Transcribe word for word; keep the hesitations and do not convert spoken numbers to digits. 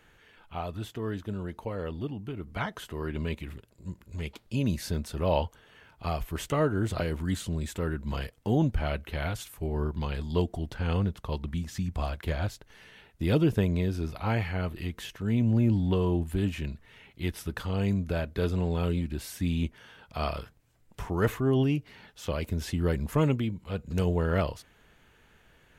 Uh, this story is going to require a little bit of backstory to make it make any sense at all. Uh, for starters, I have recently started my own podcast for my local town. It's called the B C Podcast. The other thing is, is I have extremely low vision. It's the kind that doesn't allow you to see uh, peripherally, so I can see right in front of me, but nowhere else.